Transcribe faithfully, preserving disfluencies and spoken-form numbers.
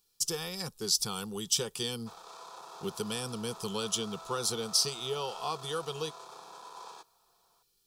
Day. At this time, we check in with the man, the myth, the legend, the president, C E O of the Urban League.